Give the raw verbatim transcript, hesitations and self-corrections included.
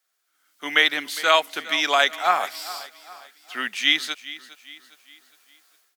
who made himself to be like us through Jesus.